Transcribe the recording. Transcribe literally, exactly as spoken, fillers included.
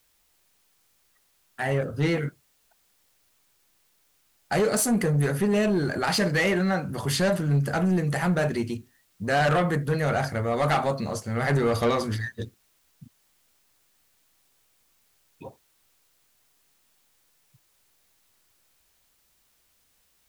ايوه غير. ايوه اصلا كان بيبقى في اللي هي العشر دقايق اللي انا بخشها في الامت... قبل الامتحان بدري دي. ده رعب الدنيا والاخره بقى، وجع بطن اصلا الواحد بيبقى خلاص مش قادر.